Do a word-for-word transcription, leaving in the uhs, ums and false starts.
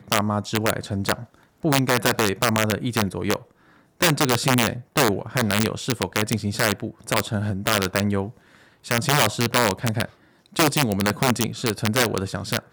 爸妈之外成长，不应该再被爸妈的意见左右。但这个信念对我和男友是否该进行下一步造成很大的担忧。想请老师帮我看看，究竟我们的困境是存在我的想象，